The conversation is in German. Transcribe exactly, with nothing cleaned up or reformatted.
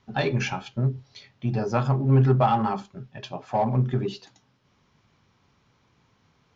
Eigenschaften, die der Sache unmittelbar anhaften, etwa Form und Gewicht.